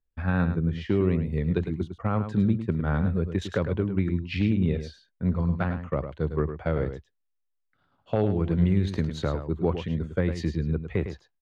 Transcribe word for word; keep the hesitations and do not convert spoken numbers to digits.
hand and assuring him that he was proud to meet a man who had discovered a real genius and gone bankrupt over a poet. Hallward amused himself with watching the faces in the pit